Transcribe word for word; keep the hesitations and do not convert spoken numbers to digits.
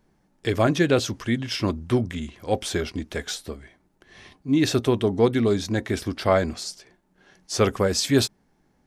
Evanđelja su prilično dugi, opsežni tekstovi. Nije se to dogodilo iz neke slučajnosti. Crkva je svjesna